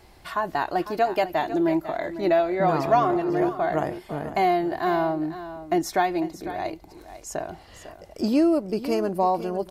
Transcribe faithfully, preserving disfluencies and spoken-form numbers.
had that. Like, you don't get that in the Marine Corps. You know, you're always wrong in the Marine Corps. Right, right. And, um, and striving to be right. So, you became involved in, we'll